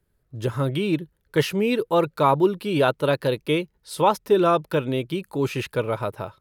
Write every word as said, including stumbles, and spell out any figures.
जहाँगीर कश्मीर और काबुल की यात्रा करके स्वास्थ्य लाभ करने की कोशिश कर रहा था।